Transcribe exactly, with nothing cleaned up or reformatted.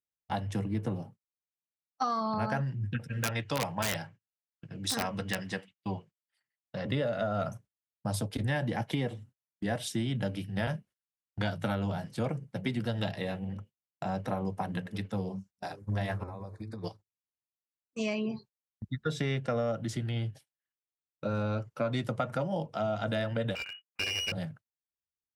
hancur gitu loh. Karena kan Oh. rendang itu lama ya, bisa Hmm. berjam-jam itu. Jadi uh, masukinnya di akhir, biar si dagingnya nggak terlalu hancur, tapi juga nggak yang uh, terlalu padat gitu, nggak yang alot gitu loh. Iya iya. Itu sih kalau di sini. Uh, kalau di tempat kamu uh, ada yang beda?